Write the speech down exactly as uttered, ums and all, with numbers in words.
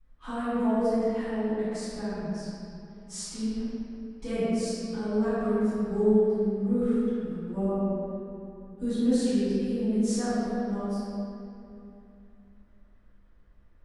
High-vaulted hell expands, steep, dense, a labyrinth walled and roofed with woe, whose mysteries evening itself hath not